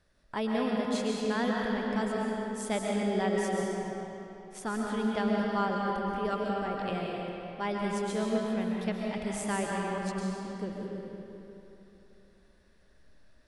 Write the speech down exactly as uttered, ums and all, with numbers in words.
I know that she is married to my cousin, said Emil Ladislaw, sauntering down the hall with a preoccupied air, while his German friend kept at his side and watched him good.